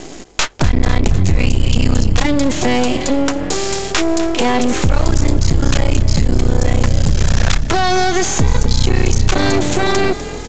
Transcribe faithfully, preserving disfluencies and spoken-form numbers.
By ninety-three, he was bending fate. Got him frozen too late, too late. Follow the centuries, burn from